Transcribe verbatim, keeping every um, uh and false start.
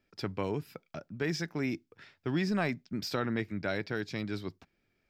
to both. Uh, basically, the reason I started making dietary changes with